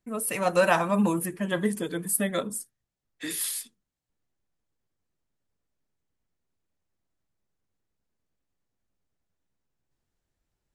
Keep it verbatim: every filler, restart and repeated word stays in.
Você, eu adorava a música de abertura desse negócio.